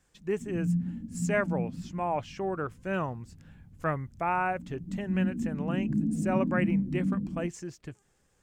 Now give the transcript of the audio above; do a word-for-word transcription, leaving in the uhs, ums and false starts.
This is several small, shorter films from five to ten minutes in length, celebrating different places to